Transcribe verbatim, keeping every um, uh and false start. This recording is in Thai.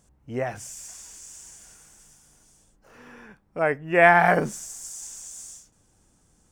yes like yes